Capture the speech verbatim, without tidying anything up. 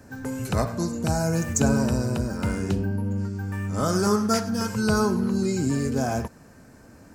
Couple paradigm, alone but not lonely, that